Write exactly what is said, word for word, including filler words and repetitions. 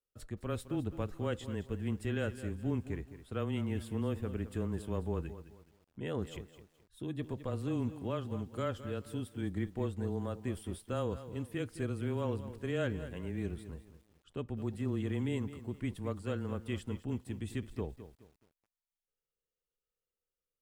Простуда, подхваченная под вентиляцией в бункере, в сравнении с вновь обретенной свободой. Мелочи. Судя по позывам к влажному кашлю и отсутствию гриппозной ломоты в суставах, инфекция развивалась бактериальной, а не вирусной, что побудило Еременко купить в вокзальном аптечном пункте бисептол.